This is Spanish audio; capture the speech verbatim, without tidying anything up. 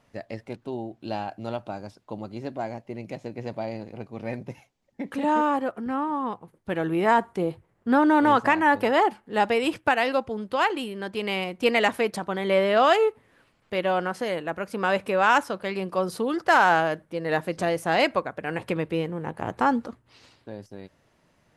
O sea, es que tú la, no la pagas. Como aquí se paga, tienen que hacer que se pague recurrente. Claro, no, pero olvídate. No, no, no, acá nada que Exacto. ver. La pedís para algo puntual y no tiene, tiene la fecha, ponele de hoy, pero no sé, la próxima vez que vas o que alguien consulta, tiene la fecha de Sí. esa época, pero no es que me piden una cada tanto. Sí, sí.